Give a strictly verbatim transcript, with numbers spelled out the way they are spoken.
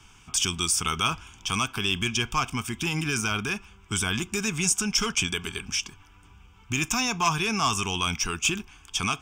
tartışıldığı sırada Çanakkale'ye bir cephe açma fikri İngilizlerde, özellikle de Winston Churchill'de belirmişti. Britanya Bahriye Nazırı olan Churchill, Çanakkale